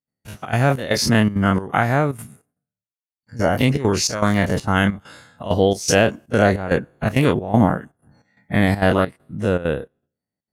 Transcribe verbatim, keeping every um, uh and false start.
I have the X-Men number. I have, because I think they were selling at the time a whole set that I got at, I think at Walmart. And it had like the